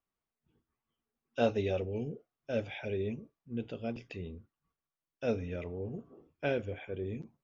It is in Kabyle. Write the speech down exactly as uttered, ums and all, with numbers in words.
Ad yeṛwu abeḥri n tɣaltin. Ad yeṛwu abeḥri